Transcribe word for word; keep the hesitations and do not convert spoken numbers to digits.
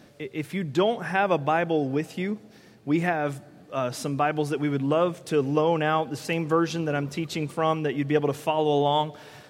If you don't have a Bible with you, we have uh, some Bibles that we would love to loan out, the same version that I'm teaching from, that you'd be able to follow along.